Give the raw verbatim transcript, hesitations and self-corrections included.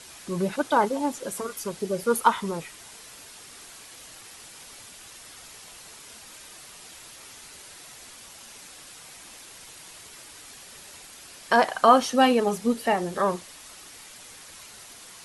وبيحطوا عليها س- صلصة كده، صوص أحمر. اه, آه شوية مظبوط فعلا اه.